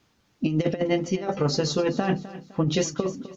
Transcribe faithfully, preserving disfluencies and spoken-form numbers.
Independentzia prozesuetan funtsezko